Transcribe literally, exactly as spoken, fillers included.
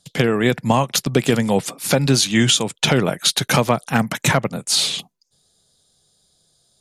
This period marked the beginning of Fender's use of Tolex to cover amp cabinets.